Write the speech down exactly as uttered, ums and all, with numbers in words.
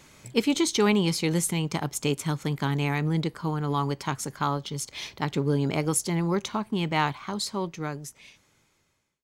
If you're just joining us, you're listening to Upstate's HealthLink on Air. I'm Linda Cohen, along with toxicologist Doctor William Eggleston, and we're talking about household drugs